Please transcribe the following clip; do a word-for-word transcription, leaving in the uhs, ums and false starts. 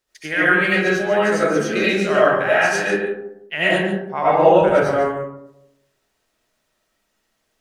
Scaring at this point, so the twins are Bassett and Pablo Petro.